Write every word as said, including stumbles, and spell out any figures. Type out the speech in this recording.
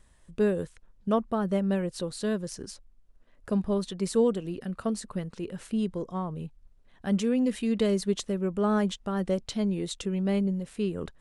birth, not by their merits or services, composed a disorderly and consequently a feeble army, and during the few days which they were obliged by their tenures to remain in the field,